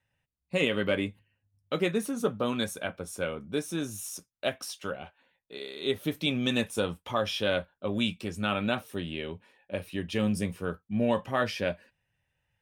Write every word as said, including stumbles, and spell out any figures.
Hey, everybody. Okay, this is a bonus episode. This is extra. If fifteen minutes of Parsha a week is not enough for you, if you're jonesing for more Parsha,